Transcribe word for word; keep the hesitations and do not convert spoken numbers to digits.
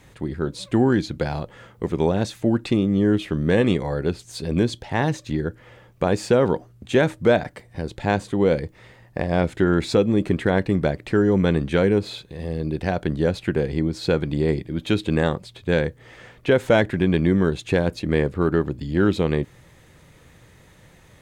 We heard stories about over the last fourteen years from many artists, and this past year by several. Jeff Beck has passed away after suddenly contracting bacterial meningitis, and it happened yesterday. He was seventy-eight. It was just announced today. Jeff factored into numerous chats you may have heard over the years on a